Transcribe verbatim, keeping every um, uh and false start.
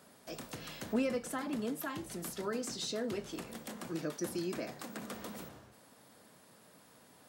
We have exciting insights and stories to share with you. We hope to see you there.